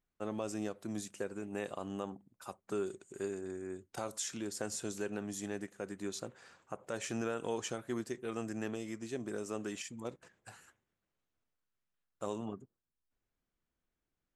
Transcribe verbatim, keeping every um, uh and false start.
Sana bazen yaptığı müziklerde ne anlam kattığı e, tartışılıyor. Sen sözlerine, müziğine dikkat ediyorsan. Hatta şimdi ben o şarkıyı bir tekrardan dinlemeye gideceğim. Birazdan da işim var. Olmadı.